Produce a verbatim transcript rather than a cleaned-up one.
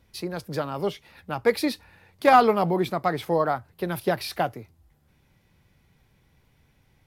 ή να στην ξαναδώσει να παίξεις και άλλο να μπορείς να πάρεις φόρα και να φτιάξεις κάτι.